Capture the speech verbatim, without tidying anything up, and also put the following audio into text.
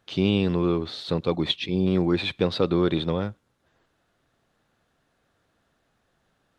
Quino, Santo Agostinho, esses pensadores, não é?